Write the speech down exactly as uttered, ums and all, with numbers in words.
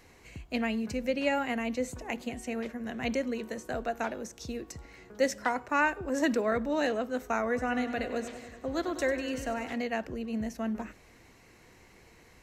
in my YouTube video, and I just, I can't stay away from them. I did leave this though, but thought it was cute. This crock pot was adorable. I love the flowers on it, but it was a little dirty, so I ended up leaving this one behind.